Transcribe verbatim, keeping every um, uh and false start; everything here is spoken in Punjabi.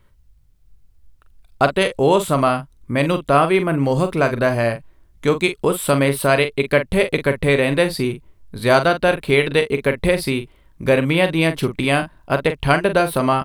ਅਤੇ ਉਹ ਸਮਾਂ ਮੈਨੂੰ ਤਾਂ ਵੀ ਮਨਮੋਹਕ ਲੱਗਦਾ ਹੈ ਕਿਉਂਕਿ ਉਸ ਸਮੇਂ ਸਾਰੇ ਇਕੱਠੇ ਇਕੱਠੇ ਰਹਿੰਦੇ ਸੀ, ਜ਼ਿਆਦਾਤਰ ਖੇਡਦੇ ਇਕੱਠੇ ਸੀ, ਗਰਮੀਆਂ ਦੀਆਂ ਛੁੱਟੀਆਂ ਅਤੇ ਠੰਢ ਦਾ ਸਮਾਂ